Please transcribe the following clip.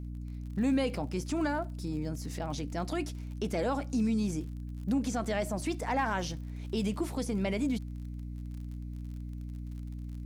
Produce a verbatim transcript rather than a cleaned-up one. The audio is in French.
Le mec en question là, qui vient de se faire injecter un truc, est alors immunisé. Donc il s'intéresse ensuite à la rage, et découvre que c'est une maladie du